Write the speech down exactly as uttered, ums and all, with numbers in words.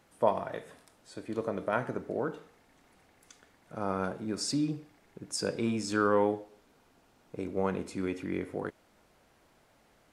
five. So if you look on the back of the board, uh, you'll see it's uh, A zero, A one, A two, A three, A four.